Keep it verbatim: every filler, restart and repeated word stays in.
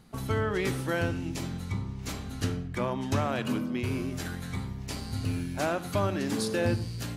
Furry friend, come ride with me. Have fun instead.